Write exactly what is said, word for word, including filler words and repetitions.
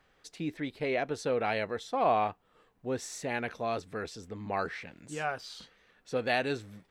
T three K episode I ever saw was Santa Claus versus the Martians. Yes. So that is